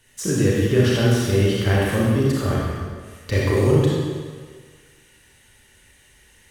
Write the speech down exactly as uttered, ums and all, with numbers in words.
Zu der Widerstandsfähigkeit von Bitcoin. Der Grund?